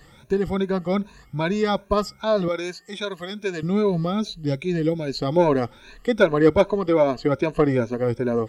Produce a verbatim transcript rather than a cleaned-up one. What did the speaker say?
telefónica con María Paz Álvarez, ella referente de Nuevo Más de aquí de Loma de Zamora. ¿Qué tal, María Paz? ¿Cómo te va? Sebastián Farías, acá de este lado.